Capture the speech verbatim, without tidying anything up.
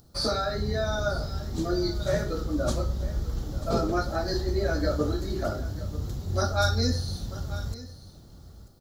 Saya saya berpendapat uh, Mas Anies ini agak berlebihan. Mas Anies